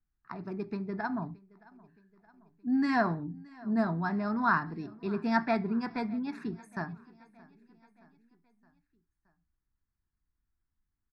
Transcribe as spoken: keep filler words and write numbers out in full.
Aí vai depender da mão. Não, não, o anel não abre. Ele tem a pedrinha, a pedrinha é fixa.